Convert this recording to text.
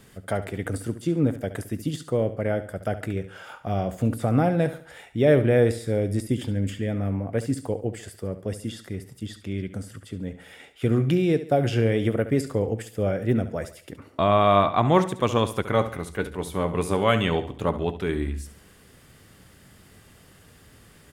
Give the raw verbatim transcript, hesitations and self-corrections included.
как и реконструктивных, так и эстетического порядка, так и а, функциональных. Я являюсь действительным членом Российского общества пластической, эстетической и реконструктивной хирургии, также Европейского общества ринопластики. А, а можете, пожалуйста, кратко рассказать про свое образование, опыт работы?